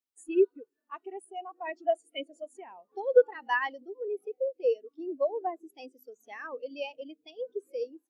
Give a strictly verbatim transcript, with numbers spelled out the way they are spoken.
município a crescer na parte da assistência social. Todo o trabalho do município inteiro que envolva a assistência social, ele, é, ele tem que ser